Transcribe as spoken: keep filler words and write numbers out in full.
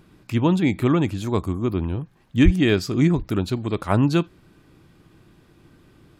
기본적인 결론의 기조가 그거거든요. 여기에서 의혹들은 전부 다 간접